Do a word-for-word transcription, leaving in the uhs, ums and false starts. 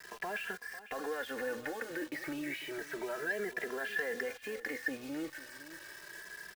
Паша, поглаживая бороду и смеющимися глазами, приглашая гостей присоединиться.